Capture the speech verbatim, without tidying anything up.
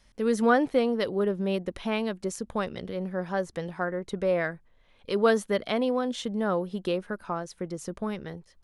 There was one thing that would have made the pang of disappointment in her husband harder to bear. It was that anyone should know he gave her cause for disappointment.